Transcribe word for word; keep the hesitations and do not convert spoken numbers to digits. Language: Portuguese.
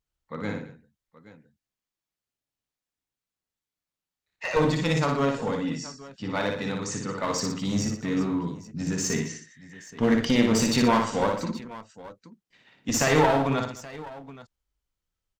Propaganda, propaganda. É o diferencial do iPhone, isso, que vale a pena você trocar o seu quinze pelo dezesseis. Porque você tira uma foto e saiu algo na